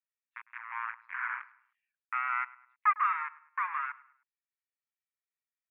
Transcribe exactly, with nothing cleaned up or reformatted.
monster. Uh, from a, from a